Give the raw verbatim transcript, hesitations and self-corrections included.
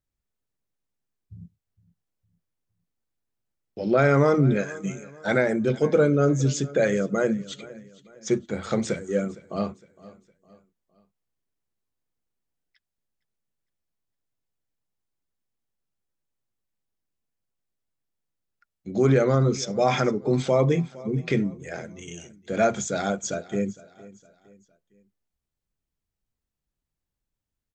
والله يا مان، يعني انا عندي القدره ان انزل ستة ايام، ما عندي مشكله. ستة خمسة ايام اه. نقول يا مان الصباح انا بكون فاضي، ممكن يعني ثلاثة ساعات ساعتين.